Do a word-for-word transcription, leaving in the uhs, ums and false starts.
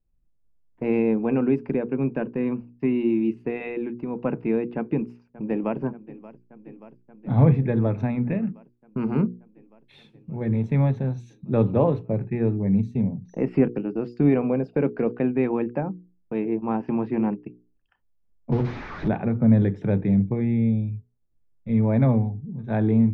Eh, bueno, Luis, quería preguntarte si viste el último partido de Champions del Barça. Ah, uy, del Barça Inter. Ujú. Buenísimo esos, los dos partidos buenísimos. Es cierto, los dos estuvieron buenos, pero creo que el de vuelta fue más emocionante. Uf, claro, con el extratiempo y, y bueno, o sea, el